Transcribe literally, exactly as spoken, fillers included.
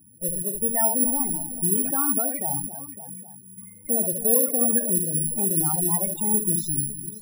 This is a two thousand one Nissan Versa. It has a four-cylinder engine and an automatic transmission.